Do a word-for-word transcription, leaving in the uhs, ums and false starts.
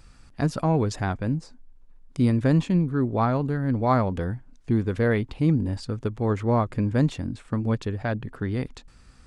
As always happens, the invention grew wilder and wilder through the very tameness of the bourgeois conventions from which it had to create.